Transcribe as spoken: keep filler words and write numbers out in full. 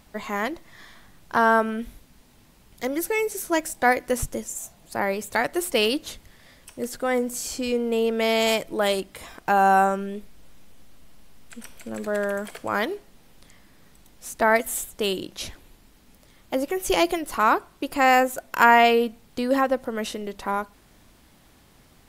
your hand. Um, I'm just going to select start this, this sorry, start the stage. I'm just going to name it like um, number one, start stage. As you can see, I can talk because I do have the permission to talk.